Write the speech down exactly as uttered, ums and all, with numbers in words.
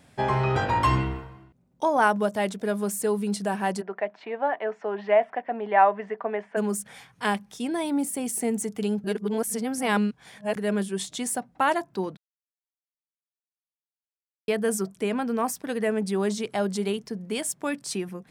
Olá, boa tarde para você, ouvinte da Rádio Educativa. Eu sou Jéssica Camille Alves e começamos aqui na M seiscentos e trinta, no programa Justiça para Todos. O tema do nosso programa de hoje é o direito desportivo.